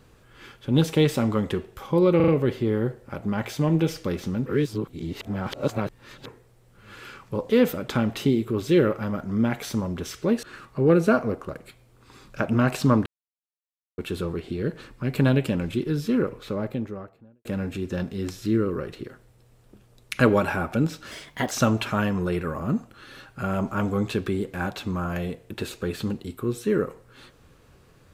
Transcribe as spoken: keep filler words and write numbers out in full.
So in this case, I'm going to pull it over here at maximum displacement. Well, if at time t equals zero, I'm at maximum displacement, well, what does that look like? At maximum, which is over here, my kinetic energy is zero. So I can draw kinetic energy then is zero right here. And what happens at some time later on, um, I'm going to be at my displacement equals zero.